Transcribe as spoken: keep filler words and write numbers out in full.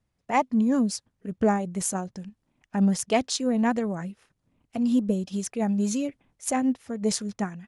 "Bad news," replied the Sultan. "I must get you another wife." And he bade his Grand Vizier send for the Sultana.